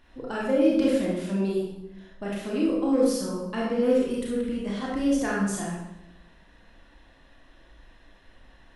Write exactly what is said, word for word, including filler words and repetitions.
who are very different from me. But for you also, I believe it would be the happiest answer.